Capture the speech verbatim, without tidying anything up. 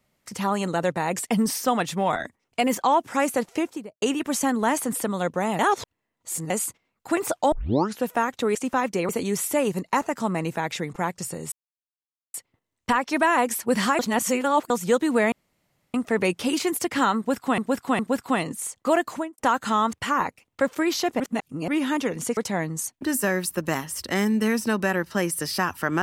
Italian leather bags, and so much more. And is all priced at fifty to eighty percent less than similar brands. Quince only works with factory sixty-five days that use safe and ethical manufacturing practices. Pack your bags with high-necessary you'll be wearing for vacations to come with Quince. With Quince. With Quince. Go to quince dot com pack for free shipping. three hundred six returns. Deserves the best, and there's no better place to shop for